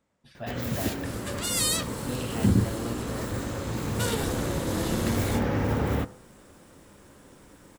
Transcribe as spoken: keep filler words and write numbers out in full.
felt that they had never felt before.